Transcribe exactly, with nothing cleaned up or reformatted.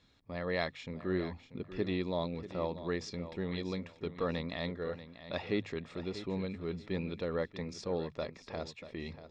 My reaction grew, the pity long withheld racing through me linked with a burning anger, a hatred for this woman who had been the directing soul of that catastrophe.